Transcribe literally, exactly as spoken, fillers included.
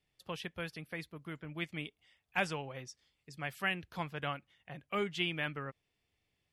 Shitposting Facebook group, and with me, as always, is my friend, confidant, and O G member of